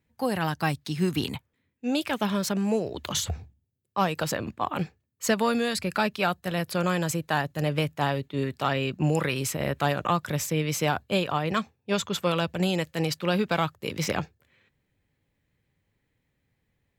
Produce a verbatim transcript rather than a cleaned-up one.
koiralla kaikki hyvin. Mikä tahansa muutos aikaisempaan. Se voi myöskin, kaikki ajattelee, että se on aina sitä, että ne vetäytyy tai murisee tai on aggressiivisia. Ei aina. Joskus voi olla jopa niin, että niistä tulee hyperaktiivisia.